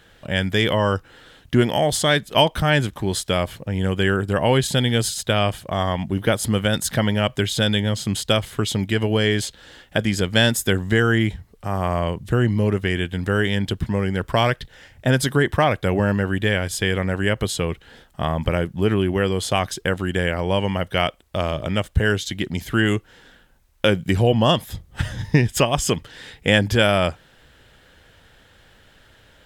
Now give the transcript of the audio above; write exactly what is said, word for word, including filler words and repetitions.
and they are doing all sides, all kinds of cool stuff. You know, they're they're always sending us stuff. Um, we've got some events coming up. They're sending us some stuff for some giveaways at these events. They're very, uh, very motivated and very into promoting their product, and it's a great product. I wear them every day. I say it on every episode, um, but I literally wear those socks every day. I love them. I've got uh, enough pairs to get me through uh, the whole month. It's awesome, and. Uh,